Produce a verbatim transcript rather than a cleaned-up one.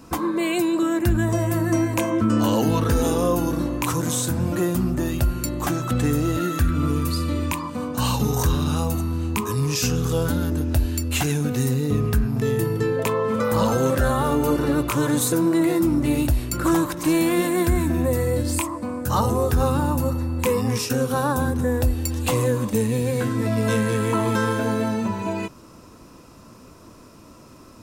мен көрген ауыр ауыр күрсінгендей көктеміз, ауық ауық үн шығады кеудемнен. Ауыр ауыр күрсінгендей көктеміз, ауық ауық үн шығады кеудемнен.